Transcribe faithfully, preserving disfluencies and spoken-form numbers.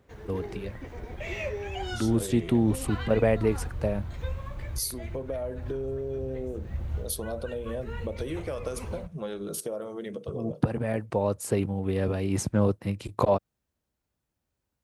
होती है। दूसरी तू सुपर बैट देख सकता है। सुपर बैड सुना तो नहीं है, बताइए क्या होता है इसमें, मुझे इसके बारे में भी नहीं पता। सुपर बैट बहुत सही मूवी है भाई। इसमें होते हैं कि